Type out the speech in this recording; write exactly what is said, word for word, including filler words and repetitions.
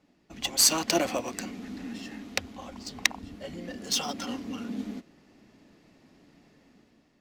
Abicim sağ tarafa bakın. Abicim elime sağ taraf var.